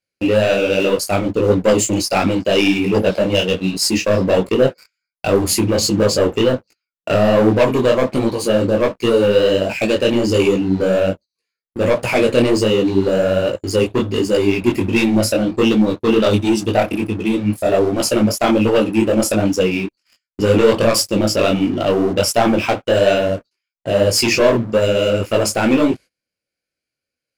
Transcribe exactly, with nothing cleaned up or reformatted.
لو استعملت لغه بايثون، استعملت اي لغه ثانيه غير السي شارب او كده او سي بلس بلس او كده. آه وبرده جربت متص... جربت حاجه ثانيه زي ال... جربت حاجه ثانيه زي ال... زي كود زي جيت برين مثلا. كل م... كل الاي ديز بتاعت جيت برين، فلو مثلا بستعمل لغه جديده مثلا زي زي لغه راست مثلا، او بستعمل حتى سي شارب، فبستعملهم